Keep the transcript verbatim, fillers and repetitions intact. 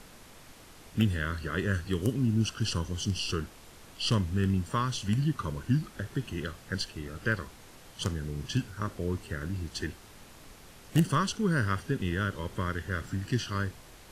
Min herre, jeg er Jeronimus Christoffersens søn, som med min fars vilje kommer hid at begære hans kære datter, som jeg nogen tid har båret kærlighed til. Min far skulle have haft den ære at opvarte herre Filkeshej,